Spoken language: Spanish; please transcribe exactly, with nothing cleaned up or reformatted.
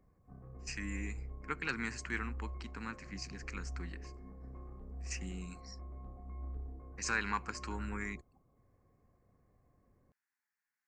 Sí, creo que las mías estuvieron un poquito más difíciles que las tuyas. Sí, esa del mapa estuvo muy...